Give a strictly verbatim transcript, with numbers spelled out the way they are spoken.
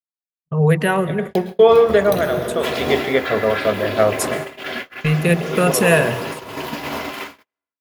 ওইটাও। এমনি ফুটবল দেখা হয় না বুঝছো, ক্রিকেট টিকেট হালকা পাতলা দেখা হচ্ছে। ক্রিকেট তো হচ্ছে